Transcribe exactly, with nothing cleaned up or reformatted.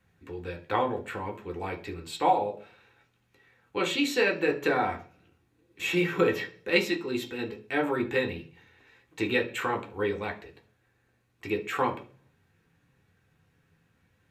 that Donald Trump would like to install. Well, she said that uh, she would basically spend every penny to get Trump reelected, to get Trump